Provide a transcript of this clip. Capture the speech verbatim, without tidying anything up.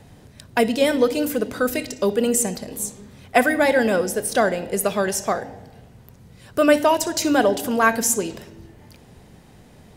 I began looking for the perfect opening sentence. Every writer knows that starting is the hardest part. But my thoughts were too muddled from lack of sleep.